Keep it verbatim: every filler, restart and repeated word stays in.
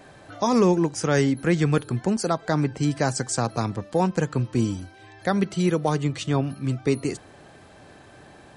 អស់លោកលោកស្រីប្រិយមិត្តកំពុងស្ដាប់កម្មវិធីការសិក្សាតាមប្រព័ន្ធព្រះគម្ពីរកម្មវិធីរបស់យើងខ្ញុំមានពេល